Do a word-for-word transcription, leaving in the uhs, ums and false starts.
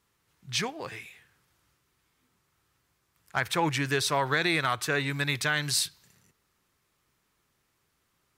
joy. I've told you this already, and I'll tell you many times